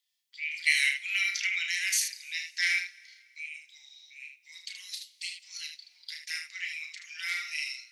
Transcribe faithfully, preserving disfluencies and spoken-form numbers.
como que de alguna otra manera se conecta como con otros tipos de cubo que están por en otros lados.